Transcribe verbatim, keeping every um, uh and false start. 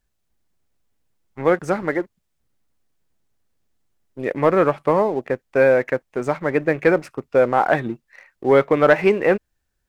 بقولك زحمة جدا. مرة رحتها وكانت كانت زحمة جدا كده، بس كنت مع أهلي. وكنا رايحين امتى؟